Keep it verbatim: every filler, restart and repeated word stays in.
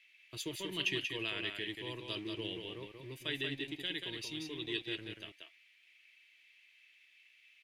La sua forma circolare, che ricorda l'uroboro, lo fa identificare come simbolo di eternità.